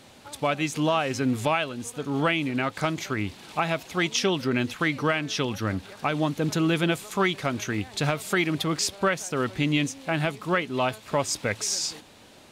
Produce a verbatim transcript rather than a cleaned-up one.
By these lies and violence that reign in our country. I have three children and three grandchildren. I want them to live in a free country, to have freedom to express their opinions and have great life prospects.